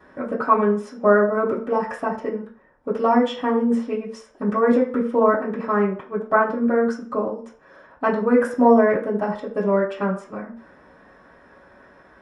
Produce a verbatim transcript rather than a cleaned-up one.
of the Commons wore a robe of black satin, with large hanging sleeves, embroidered before and behind with Brandenburgs of gold, and a wig smaller than that of the Lord Chancellor.